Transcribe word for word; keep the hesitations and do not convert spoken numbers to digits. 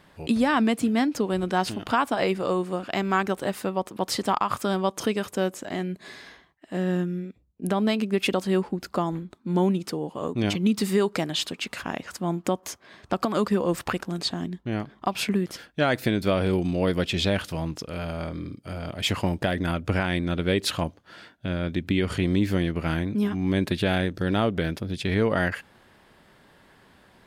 Ja, met die mentor inderdaad. Ja. Praat daar even over en maak dat even, wat, wat zit daarachter en wat triggert het. En um, dan denk ik dat je dat heel goed kan monitoren ook. Ja. Dat je niet te veel kennis tot je krijgt. Want dat, dat kan ook heel overprikkelend zijn. Ja. Absoluut. Ja, ik vind het wel heel mooi wat je zegt. Want um, uh, als je gewoon kijkt naar het brein, naar de wetenschap, uh, de biochemie van je brein. Ja. Op het moment dat jij burn-out bent, dan zit je heel erg